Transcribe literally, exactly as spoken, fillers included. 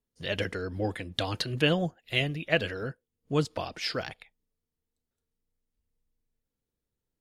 editor Morgan Dontonville, and the editor was Bob Schreck.